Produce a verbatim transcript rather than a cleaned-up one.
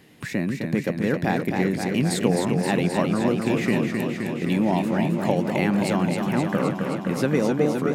to pick up their packages in-store at a partner location. The new offering, called Amazon Encounter, is available for